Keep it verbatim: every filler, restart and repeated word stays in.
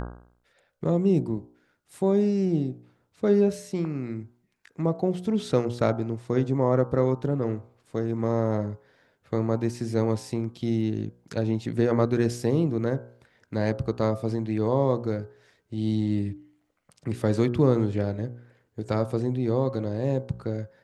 Meu amigo, foi foi assim, uma construção, sabe? Não foi de uma hora para outra, não. Foi uma foi uma decisão assim que a gente veio amadurecendo, né? Na época eu tava fazendo yoga e, e faz oito anos já, né? Eu tava fazendo yoga na época,